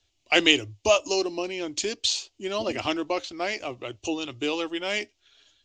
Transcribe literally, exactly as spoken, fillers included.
I made a buttload of money on tips, you know, like a hundred bucks a night. I'd, I'd pull in a bill every night.